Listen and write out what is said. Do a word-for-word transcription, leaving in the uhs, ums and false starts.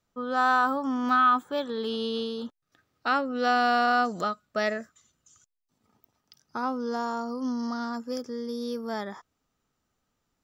Allahumma firli. Allahu Akbar. Allahumma firli warhamni.